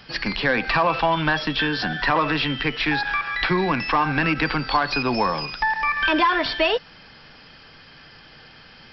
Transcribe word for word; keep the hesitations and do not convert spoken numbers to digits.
can carry telephone messages and television pictures to and from many different parts of the world. And outer space?